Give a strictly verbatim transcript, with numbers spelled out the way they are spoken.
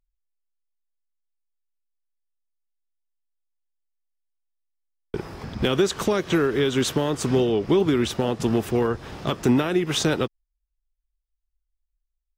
Now this collector is responsible, will be responsible for up to ninety percent of